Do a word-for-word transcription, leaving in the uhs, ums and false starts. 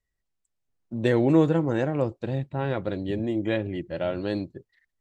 De una u otra manera los tres estaban aprendiendo inglés, literalmente.